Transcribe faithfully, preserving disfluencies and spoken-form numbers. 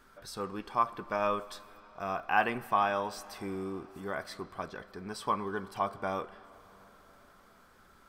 episode, we talked about uh, adding files to your Xcode project. In this one, we're going to talk about